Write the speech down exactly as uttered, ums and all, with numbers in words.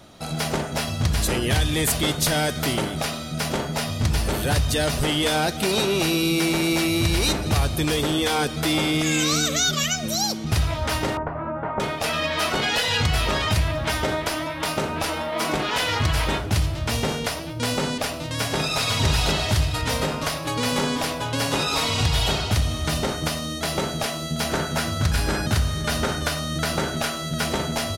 छियालीस की छाती राजा भैया की बात नहीं आती।